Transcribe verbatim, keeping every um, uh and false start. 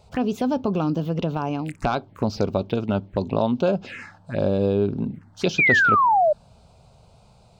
Prawicowe poglądy wygrywają. Tak, konserwatywne poglądy. Cieszy też